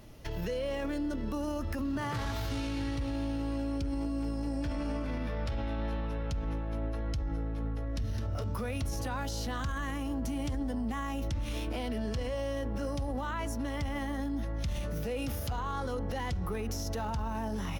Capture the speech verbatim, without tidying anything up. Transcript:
There in the book of Matthew, a great star shined in the night, and it led the wise men. They followed that great starlight